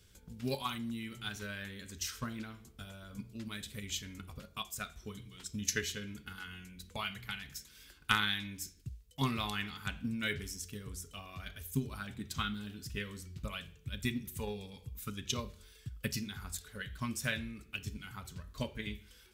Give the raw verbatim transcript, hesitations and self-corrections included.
what I knew as a as a trainer, um, all my education up, at, up to that point was nutrition and biomechanics. And online, I had no business skills. Uh, I thought I had good time management skills, but I, I didn't for for the job. I didn't know how to create content. I didn't know how to write copy.